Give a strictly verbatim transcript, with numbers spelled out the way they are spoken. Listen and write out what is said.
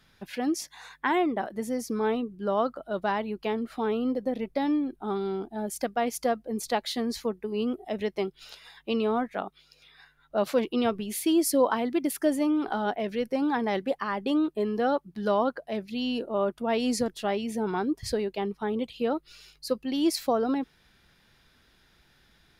reference. And uh, this is my blog uh, where you can find the written uh, uh, step by step instructions for doing everything in your uh, uh, for in your B C. So I'll be discussing uh, everything, and I'll be adding in the blog every uh, twice or thrice a month, so you can find it here. So please follow my